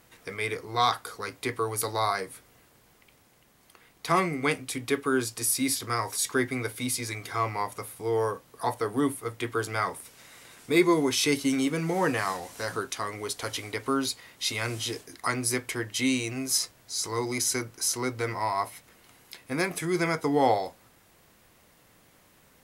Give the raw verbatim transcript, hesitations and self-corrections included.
that made it lock like Dipper was alive. Tongue went to Dipper's deceased mouth, scraping the feces and cum off the floor, off the roof of Dipper's mouth. Mabel was shaking even more now that her tongue was touching Dipper's. She unzipped her jeans, slowly slid, slid them off, and then threw them at the wall.